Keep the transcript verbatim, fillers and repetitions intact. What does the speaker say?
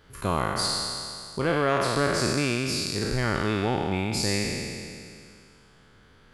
Guards. Whatever else Brexit means, it apparently won't mean saving.